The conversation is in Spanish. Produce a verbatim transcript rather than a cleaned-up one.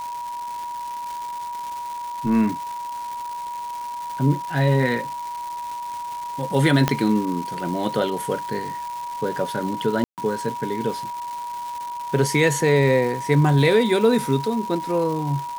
Mm. A mí- eh, o- obviamente que un terremoto, algo fuerte, puede causar mucho daño, puede ser peligroso. Pero si es, eh, si es más leve, yo lo disfruto, encuentro